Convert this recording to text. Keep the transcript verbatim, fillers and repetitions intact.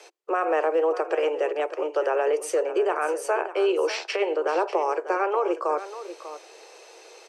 Mamma era venuta a prendermi appunto dalla lezione di danza e io uscendo dalla porta non ricordo